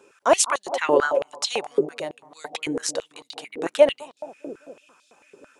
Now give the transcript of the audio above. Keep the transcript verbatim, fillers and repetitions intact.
I spread the towel out on the table and began to work in the stuff indicated by Kennedy.